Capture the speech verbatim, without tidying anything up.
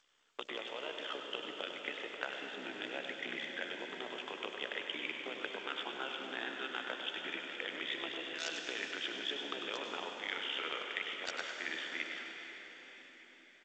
Ό,τι αφορά τις ορτονυπαλικές εκτάσεις με μεγάλη κλίση, τα λεγόμενα βοσκοτόπια, εκεί που ενδεχομένως φωνάζουν έντονα κάτω στην Κρήτη. Εμείς είμαστε σε άλλη περίπτωση. Εμείς έχουμε Λεώνα, ο οποίος έχει χαρακτηριστεί